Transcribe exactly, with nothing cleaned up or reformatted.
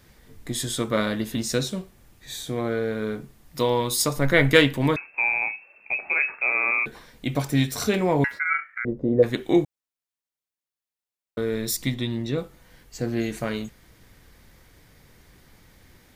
Que ce soit bah, les félicitations. Que ce soit. Euh, dans certains cas, un gars, pour moi. Il partait de très loin. Il avait aucun euh, skill de ninja. Ça avait. Enfin. Il...